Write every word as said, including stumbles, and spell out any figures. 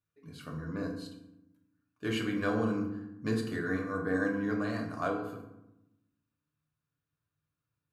from your midst. There shall be no one miscarrying or barren in your land. I will